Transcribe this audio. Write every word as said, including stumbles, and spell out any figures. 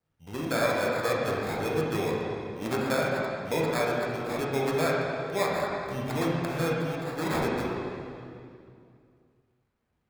Blue Mouse has been out of the door. Even that, most items are out of overnight. What? You joined the